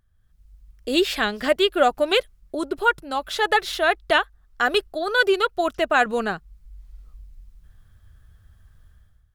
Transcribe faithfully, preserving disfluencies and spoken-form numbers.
এই সাঙ্ঘাতিক রকমের উদ্ভট নকশাদার শার্টটা আমি কোনওদিনও পরতে পারব না।